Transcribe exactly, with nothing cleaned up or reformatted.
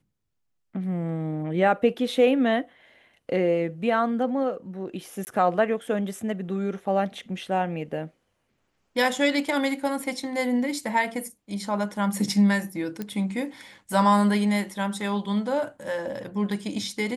Hmm, ya peki şey mi? Ee, bir anda mı bu işsiz kaldılar yoksa öncesinde bir duyuru falan çıkmışlar mıydı? Ya şöyle ki Amerika'nın seçimlerinde işte herkes inşallah Trump seçilmez diyordu. Çünkü zamanında yine Trump şey olduğunda e, buradaki işleri